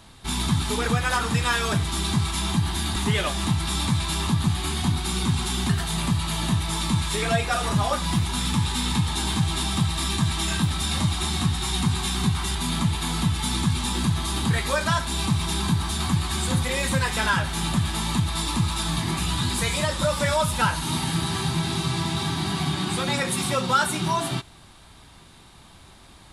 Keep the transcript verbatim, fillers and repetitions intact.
Súper buena la rutina de hoy. Síguelo. Síguelo ahí, Carlos, por favor. Recuerda suscribirse al canal. Seguir al profe Oscar. Son ejercicios básicos